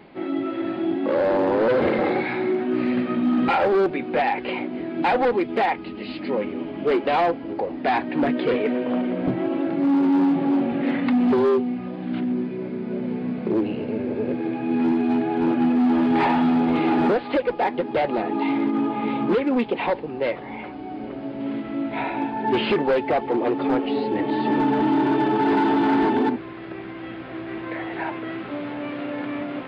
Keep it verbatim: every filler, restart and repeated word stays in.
I will be back. I will be back to destroy you. Right now, I'm going back to my cave. Let's take it back to Bedland. Maybe we can help him there. He should wake up from unconsciousness.